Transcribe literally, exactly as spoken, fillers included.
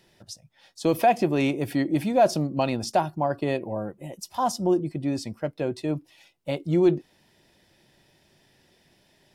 So effectively, if you if you got some money in the stock market, or it's possible that you could do this in crypto too, you would